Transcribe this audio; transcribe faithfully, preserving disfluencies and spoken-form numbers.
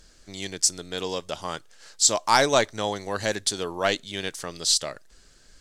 units in the middle of the hunt. So I like knowing we're headed to the right unit from the start.